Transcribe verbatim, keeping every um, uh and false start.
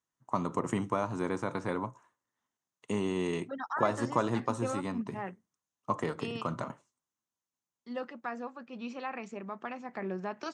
cuando por fin puedas hacer esa reserva, eh, Bueno, ah, ¿cuál es, cuál entonces es el aquí paso te voy a siguiente? contar. Ok, ok, Eh, contame. lo que pasó fue que yo hice la reserva para sacar los datos,